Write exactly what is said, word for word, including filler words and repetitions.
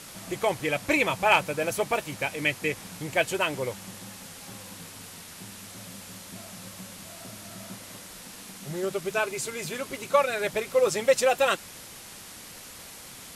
che compie la prima parata della sua partita e mette in calcio d'angolo. Un minuto più tardi sugli sviluppi di corner è pericolosa invece l'Atalanta.